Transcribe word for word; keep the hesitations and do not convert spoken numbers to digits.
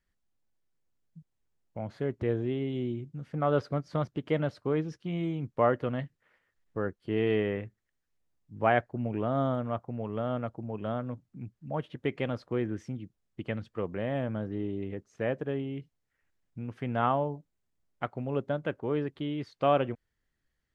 Com certeza. E no final das contas são as pequenas coisas que importam, né? Porque vai acumulando, acumulando, acumulando, um monte de pequenas coisas assim, de pequenos problemas e etcétera. E no final acumula tanta coisa que estoura de